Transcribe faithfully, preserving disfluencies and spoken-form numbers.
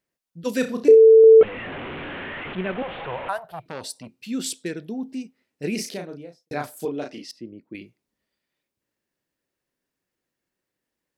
dove poter... In agosto anche i posti più sperduti rischiano di essere affollatissimi qui.